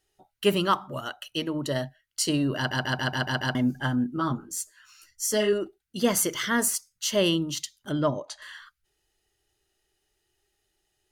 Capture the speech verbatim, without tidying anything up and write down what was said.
giving up work in order to uh, uh, uh, uh, uh, uh, um, mums. So yes, it has changed a lot.